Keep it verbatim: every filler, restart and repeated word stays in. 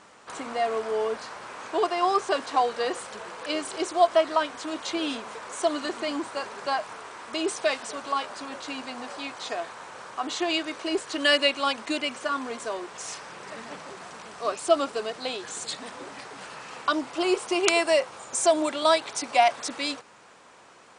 their award. But what they also told us is, is what they'd like to achieve, some of the things that, that these folks would like to achieve in the future. I'm sure you'll be pleased to know they'd like good exam results, or some of them at least. I'm pleased to hear that some would like to get to be